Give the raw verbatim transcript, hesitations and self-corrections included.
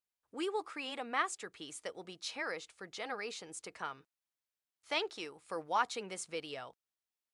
We will create a masterpiece that will be cherished for generations to come. Thank you for watching this video.